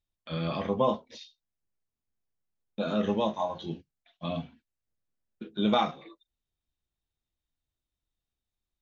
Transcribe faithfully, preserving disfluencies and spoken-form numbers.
آه الرباط. لا الرباط على طول. اه اللي بعده.